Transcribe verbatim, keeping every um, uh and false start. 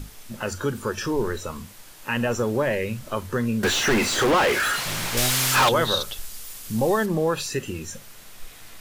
as good for tourism and as a way of bringing the streets to life. However, more and more cities